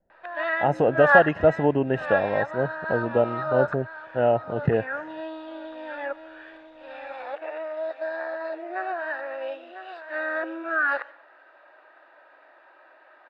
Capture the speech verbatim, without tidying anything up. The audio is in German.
Achso, das war die Klasse, wo du nicht da warst, ne? Also dann neunzehn. Ja, okay.